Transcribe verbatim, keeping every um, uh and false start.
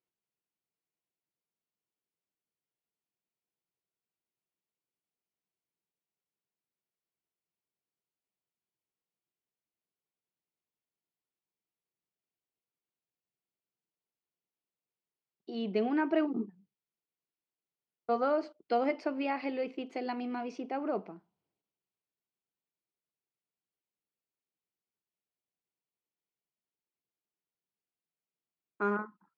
Y tengo una pregunta, ¿todos todos estos viajes lo hiciste en la misma visita a Europa? Ah.